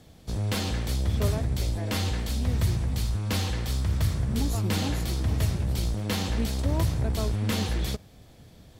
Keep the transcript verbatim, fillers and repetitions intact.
Solar Tekara. Music. Music. We talk about music.